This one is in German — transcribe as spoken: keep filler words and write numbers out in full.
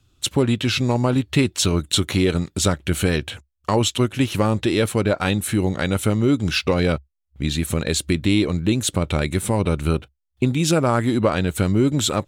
zur politischen Normalität zurückzukehren, sagte Feld. Ausdrücklich warnte er vor der Einführung einer Vermögenssteuer, wie sie von S P D und Linkspartei gefordert wird. In dieser Lage über eine Vermögensabgabe